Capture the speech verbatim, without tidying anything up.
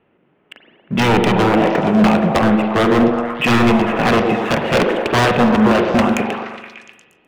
Due to the lack of a black bounty program, Germany decided to set her price on the black market.